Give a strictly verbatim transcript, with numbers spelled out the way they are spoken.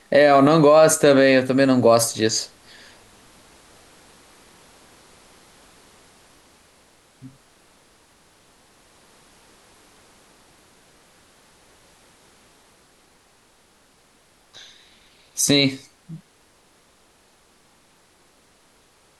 É, eu não gosto também, eu também não gosto disso. Sim.